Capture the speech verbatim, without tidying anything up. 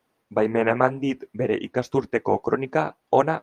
Baimena eman dit bere ikasturteko kronika ona